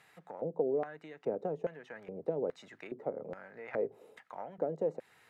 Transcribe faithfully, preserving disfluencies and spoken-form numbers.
廣告啦呢啲咧，其實都係相對上仍然都係維持住幾強啊。你係講緊即係成